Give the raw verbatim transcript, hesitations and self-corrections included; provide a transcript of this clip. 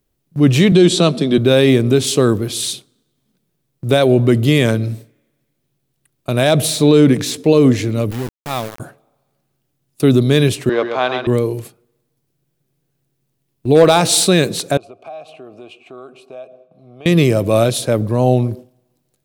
Would you do something today in this service that will begin an absolute explosion of your power through the ministry of Piney Grove? Lord, I sense as the pastor of this church that many of us have grown